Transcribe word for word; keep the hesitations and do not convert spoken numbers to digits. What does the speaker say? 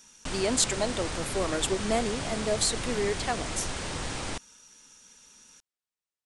The instrumental performers were many and of superior talents.